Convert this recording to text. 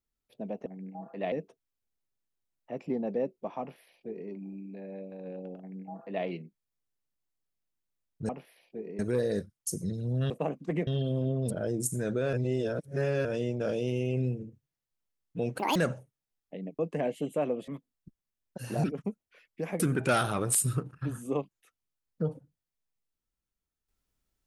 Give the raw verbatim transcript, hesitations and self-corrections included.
في نبات العيادات. هات لي نبات بحرف ال- العين. حرف ال- نبات. مم، تعرف تجيب. مم، عايز نباني. عين عين. ممكن عنب. يعني قلت هي عشان سهلة مش لا في حاجة. الاسم بتاعها بس. بالظبط.